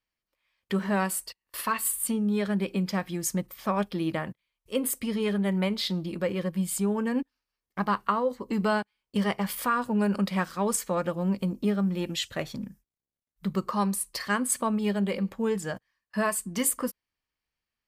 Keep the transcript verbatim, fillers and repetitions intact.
Du hörst faszinierende Interviews mit Thought-Leadern, inspirierenden Menschen, die über ihre Visionen, aber auch über ihre Erfahrungen und Herausforderungen in ihrem Leben sprechen. Du bekommst transformierende Impulse, hörst Diskussionen